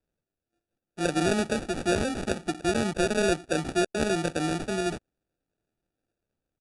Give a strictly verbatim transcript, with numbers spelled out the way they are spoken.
La dinámica social se articula en torno a la obtención de la independencia militar.